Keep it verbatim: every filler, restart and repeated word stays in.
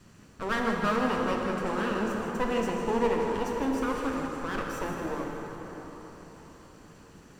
Around the bone at Lake Toulouse, activities included an ice cream social and aquatic symphony.